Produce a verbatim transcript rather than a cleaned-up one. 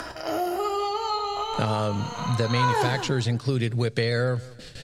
Um, the manufacturers included Whip Air,